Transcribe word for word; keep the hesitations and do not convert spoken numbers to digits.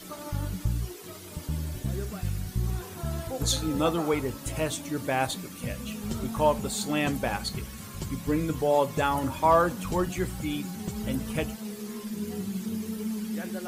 This is another way to test your basket catch. We call it the slam basket. You bring the ball down hard towards your feet and catch